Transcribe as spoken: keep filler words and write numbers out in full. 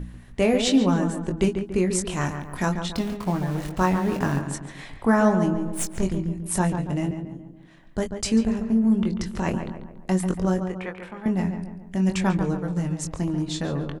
There she was, the big fierce cat, crouched in a corner with fiery eyes, growling and spitting at sight of an enemy, but too badly wounded to fight, as the blood that dripped from her neck and the tremble of her limbs plainly showed.